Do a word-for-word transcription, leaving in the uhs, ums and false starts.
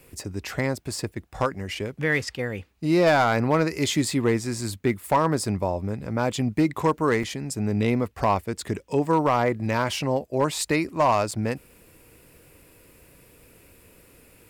to the Trans-Pacific Partnership. Very scary. Yeah, and one of the issues he raises is Big Pharma's involvement. Imagine big corporations in the name of profits could override national or state laws meant